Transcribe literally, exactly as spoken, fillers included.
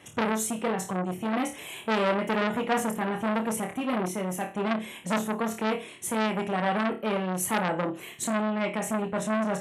pero sí que las condiciones eh, meteorológicas están haciendo que se activen y se desactiven esos focos que se declararon el sábado. Son eh, casi mil personas las